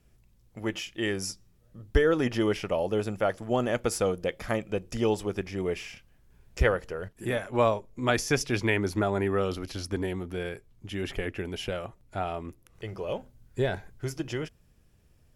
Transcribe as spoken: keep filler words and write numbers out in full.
which is barely Jewish at all. There's in fact one episode that kind that deals with a Jewish character. Yeah, well, my sister's name is Melanie Rose, which is the name of the Jewish character in the show. Um, in Glow? Yeah. Who's the Jewish?